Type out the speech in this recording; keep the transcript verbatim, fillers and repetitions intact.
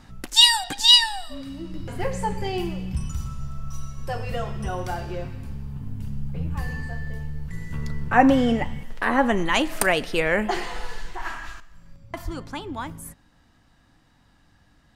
Is there something that we don't know about you? Are you hiding something? I mean, I have a knife right here. I flew a plane once.